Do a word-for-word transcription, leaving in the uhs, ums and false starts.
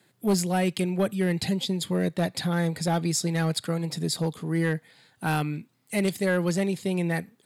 was like and what your intentions were at that time, because obviously now it's grown into this whole career. Um, and if there was anything in that